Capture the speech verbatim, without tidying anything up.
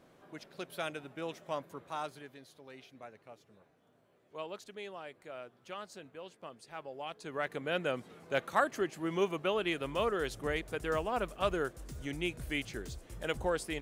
which clips onto the bilge pump for positive installation by the customer. Well, it looks to me like uh, Johnson bilge pumps have a lot to recommend them. The cartridge removability of the motor is great, but there are a lot of other unique features. And of course, the